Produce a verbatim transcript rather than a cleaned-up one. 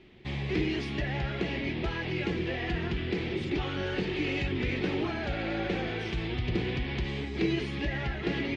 Is there anybody out there who's gonna give me the words? Is there